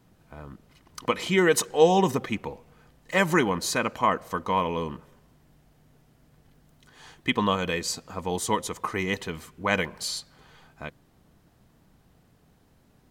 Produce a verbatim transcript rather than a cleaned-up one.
Um, but here it's all of the people, everyone set apart for God alone. People nowadays have all sorts of creative weddings. Uh,